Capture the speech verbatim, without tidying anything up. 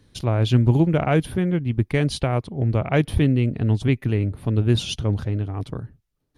Tesla is een beroemde uitvinder die bekend staat om de uitvinding en ontwikkeling van de wisselstroomgenerator.